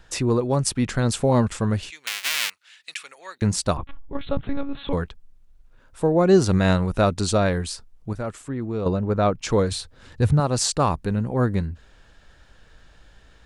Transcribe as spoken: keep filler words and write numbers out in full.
he will at once be transformed from a human being into an organ stop, or something of the sort. For what is a man without desires, without free will and without choice, if not a stop in an organ?